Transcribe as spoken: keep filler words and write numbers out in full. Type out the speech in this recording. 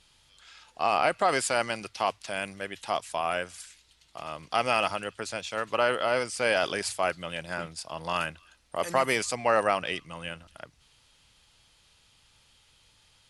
Uh, I'd probably say I'm in the top ten, maybe top five. Um, I'm not one hundred percent sure, but I, I would say at least five million hands online. Uh, And Probably somewhere around eight million.